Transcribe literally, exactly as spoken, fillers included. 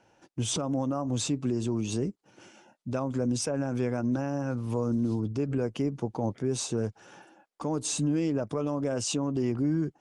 Nous sommes aux normes aussi pour les eaux usées. Donc, le ministère de l'Environnement va nous débloquer pour qu'on puisse continuer la prolongation des rues